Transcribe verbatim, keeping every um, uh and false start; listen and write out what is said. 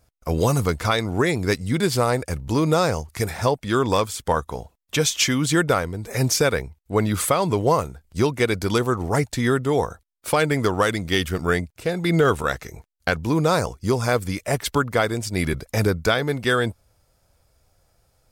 A one-of-a-kind ring that you design at Blue Nile can help your love sparkle. Just choose your diamond and setting. When you've found the one, you'll get it delivered right to your door. Finding the right engagement ring can be nerve-wracking. At Blue Nile, you'll have the expert guidance needed and a diamond guarantee.